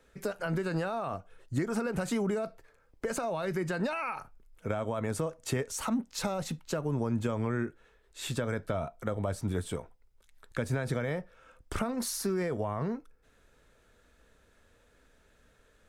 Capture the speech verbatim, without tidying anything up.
안 되잖냐? 예루살렘 다시 우리가 뺏어와야 되잖냐? 라고 하면서 제삼 차 십자군 원정을 시작을 했다라고 말씀드렸죠. 그러니까 지난 시간에 프랑스의 왕